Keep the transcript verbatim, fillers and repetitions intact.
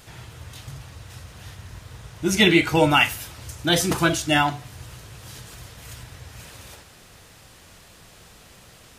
This is going to be a cool knife. Nice and quenched now.